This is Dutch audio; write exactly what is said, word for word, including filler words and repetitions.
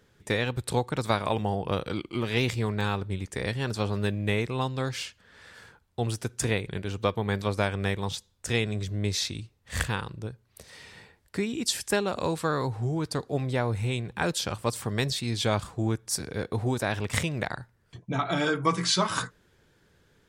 militairen betrokken. Dat waren allemaal uh, regionale militairen. En het was aan de Nederlanders om ze te trainen. Dus op dat moment was daar een Nederlandse trainingsmissie gaande. Kun je iets vertellen over hoe het er om jou heen uitzag? Wat voor mensen je zag, hoe het, uh, hoe het eigenlijk ging daar? Nou, uh, wat ik zag